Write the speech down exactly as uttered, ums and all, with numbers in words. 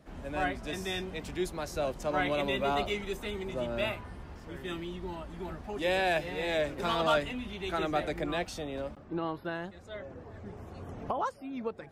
and then right. just and then, introduce myself, tell right. them what and I'm then, about. And then they give you the same energy uh, back. You feel me? You going you going to approach yeah, it. Yeah, yeah. Kind of like kind of about the connection, you know. You know what I'm saying? Yes, sir. Oh, I see you with the